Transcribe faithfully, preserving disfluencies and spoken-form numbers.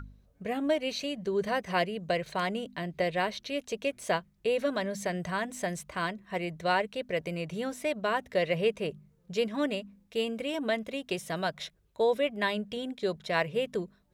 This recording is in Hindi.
ब्रह्मऋषि दूधाधारी बर्फानी अंतर्राष्ट्रीय चिकित्सा एवं अनुसंधान संस्थान हरिद्वार के प्रतिनिधियों से बात कर रहे थे, जिन्होंने केंद्रीय मंत्री के समक्ष कोविड नाइनटीन के उपचार हेतु